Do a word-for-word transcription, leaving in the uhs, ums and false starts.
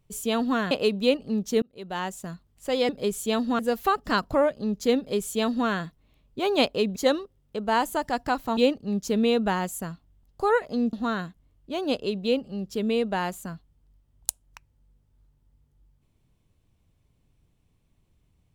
esia ho a ebien nkyem ebaasa. Sɛ yɛ esia ho a zefa ka kor nkyem esia ho a yɛnya ebiem ebaasa kaka fa ebien nkyem ebaasa. Kor nho a yɛnya ebien nkyem ebaasa.